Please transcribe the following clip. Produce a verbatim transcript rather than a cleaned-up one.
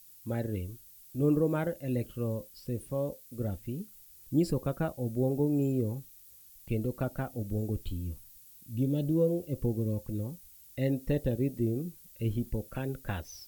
mar rem. Nonro mar electroencephalography nyiso kaka obwongo ng'iyo kendo kaka obwongo tiyo. Gima duong' e pogruok no en theta rhythm e hippocampus.